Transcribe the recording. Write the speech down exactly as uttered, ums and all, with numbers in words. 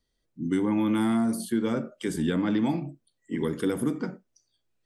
Vivo en una ciudad que se llama Limón, igual que la fruta.